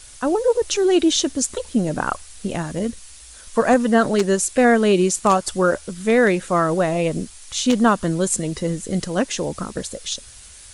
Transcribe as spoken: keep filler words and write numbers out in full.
I wonder what your ladyship is thinking about," he added, for evidently this fair lady's thoughts were very far away, and she had not been listening to his intellectual conversation.